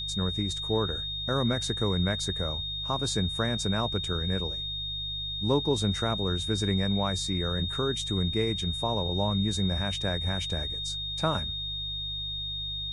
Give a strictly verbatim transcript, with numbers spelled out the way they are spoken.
Northeast Corridor, Aeromexico in Mexico, Havas in France and Alpatur in Italy. Locals and travelers visiting N Y C are encouraged to engage and follow along using the hashtag hashtag it's time.